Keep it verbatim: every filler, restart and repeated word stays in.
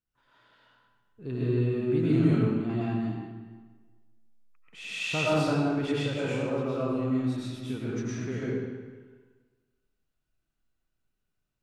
Ee, bilmiyorum yani şahsen ben Beşiktaş olarak Trabzon'un yenilmesini istiyorum. Çünkü